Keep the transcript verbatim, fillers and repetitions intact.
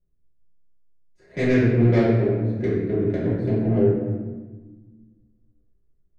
géneros muy varios de la música electrónica, ¿no? Que son como